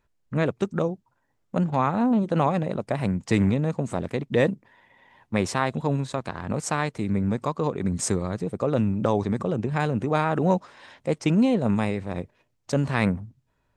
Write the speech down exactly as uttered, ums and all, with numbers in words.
ngay lập tức đâu. Văn hóa như ta nói nãy là cái hành trình ấy, nó không phải là cái đích đến. Mày sai cũng không sao cả, nói sai thì mình mới có cơ hội để mình sửa, chứ phải có lần đầu thì mới có lần thứ hai lần thứ ba, đúng không? Cái chính ấy là mày phải chân thành,